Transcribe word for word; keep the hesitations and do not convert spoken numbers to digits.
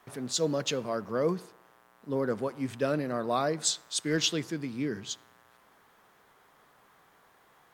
and so much of our growth, Lord, of what you've done in our lives spiritually through the years.